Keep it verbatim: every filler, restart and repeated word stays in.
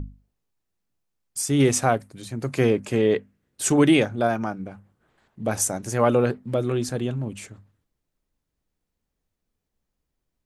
Sí, exacto. Yo siento que, que subiría la demanda bastante, se valor- valorizarían mucho.